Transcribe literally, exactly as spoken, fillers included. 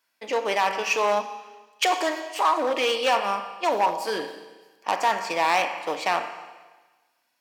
就回答就说，就跟抓蝴蝶一样啊，要网子。他站起来走向